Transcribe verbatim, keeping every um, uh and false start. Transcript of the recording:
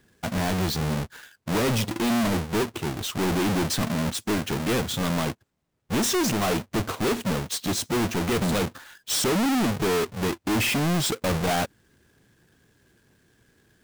magazine wedged in my bookcase where they did something on spiritual gifts. And I'm like, this is like the Cliff Notes to spiritual gifts. Like, so many of the, the issues of that